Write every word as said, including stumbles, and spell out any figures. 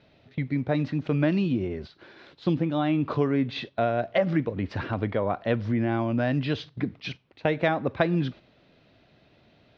If you've been painting for many years, something I encourage uh, everybody to have a go at every now and then, just, just take out the paints.